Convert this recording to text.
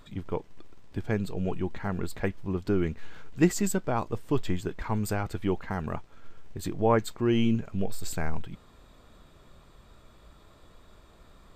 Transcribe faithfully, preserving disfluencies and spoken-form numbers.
you've got depends on what your camera is capable of doing. This is about the footage that comes out of your camera. Is it widescreen, and what's the sound?